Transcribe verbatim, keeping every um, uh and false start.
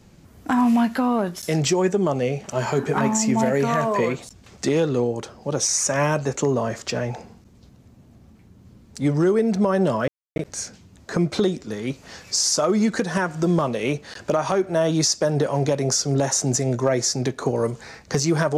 Oh my God. Enjoy the money. I hope it makes oh you very God. happy. Dear Lord, what a sad little life, Jane. You ruined my night completely so you could have the money, but I hope now you spend it on getting some lessons in grace and decorum, because you have